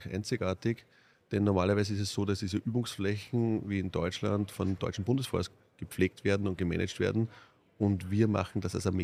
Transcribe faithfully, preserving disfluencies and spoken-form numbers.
einzigartig, denn normalerweise ist es so, dass diese Übungsflächen wie in Deutschland von deutschen Bundesforst gepflegt werden und gemanagt werden und wir machen das als Armee